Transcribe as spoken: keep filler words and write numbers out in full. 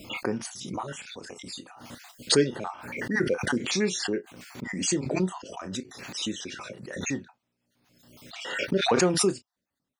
跟自己妈是合在一起的。所以你看，日本对支持女性工作的环境其实是很严峻的。那保证自己